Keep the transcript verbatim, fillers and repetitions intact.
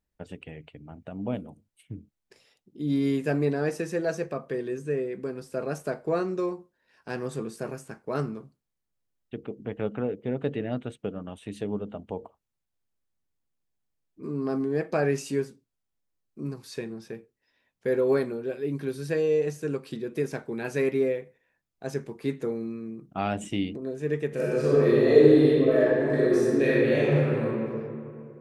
Parece que, que man tan bueno. Y también a veces él hace papeles de, bueno, ¿estar hasta cuándo? Ah, no, solo estar hasta cuándo. Yo cre- creo, creo, creo que tiene otros, pero no estoy seguro tampoco. Mm, A mí me pareció, no sé, no sé. Pero bueno, ya- incluso ese, este loquillo te sacó una serie hace poquito, un, Ah, sí. una serie que trata sobre él y por allá como que lo visten de vieja, ¿no?